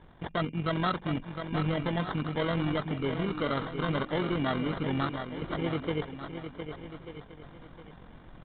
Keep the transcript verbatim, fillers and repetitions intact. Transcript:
Pan Iwan Martin z nią pomocnik Polonii Jakub Wilk oraz trener Odry Mariusz Ruman.